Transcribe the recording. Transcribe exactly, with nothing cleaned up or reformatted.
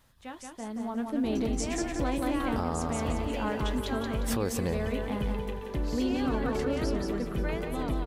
Just then, one of the maidens tripped lightly down and spanned the arch until it came to the very end, leaning over to observe the great love.